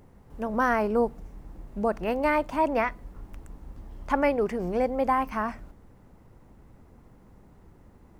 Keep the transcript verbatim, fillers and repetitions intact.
น้องไมล์ลูกบทง่ายๆแค่เนี้ยทำไมหนูถึงเล่นไม่ได้คะ